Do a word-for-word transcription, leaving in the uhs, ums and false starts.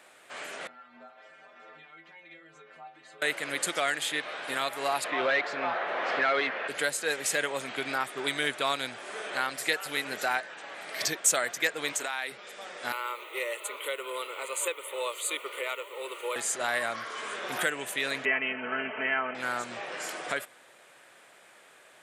And we took ownership, you know, of the last few weeks, and you know, we addressed it. We said it wasn't good enough, but we moved on, and um, to get to win the day, to, sorry, to get the win today, um, yeah, it's incredible. And as I said before, I'm super proud of all the boys today. Um, incredible feeling down here in the rooms now, and um, hopefully.